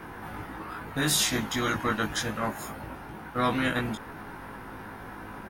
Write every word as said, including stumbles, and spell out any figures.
His scheduled production of "Romeo and